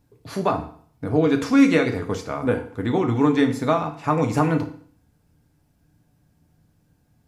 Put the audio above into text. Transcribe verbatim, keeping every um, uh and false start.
후반 네, 혹은 이제 투웨이 계약이 될 것이다. 네. 그리고 르브론 제임스가 향후 이, 삼 년 더